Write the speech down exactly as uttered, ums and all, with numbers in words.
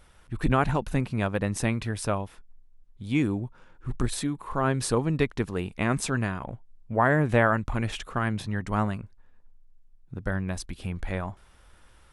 You could not help thinking of it and saying to yourself, you, who pursue crime so vindictively, answer now. Why are there unpunished crimes in your dwelling? The Baroness became pale.